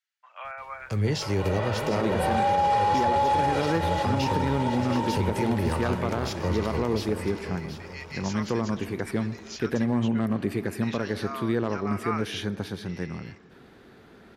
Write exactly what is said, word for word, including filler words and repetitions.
A més, li agradava estar... Y a las otras edades no hemos tenido ninguna notificación oficial para llevarla a los dieciocho años. De momento la notificación que tenemos es una notificación para que se estudie la vacunación de sesenta a sesenta y nueve.